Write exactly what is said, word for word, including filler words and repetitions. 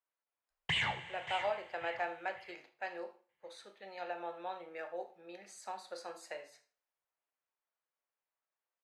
La parole est à Madame Mathilde Panot, pour soutenir l'amendement numéro mille cent soixante-seize.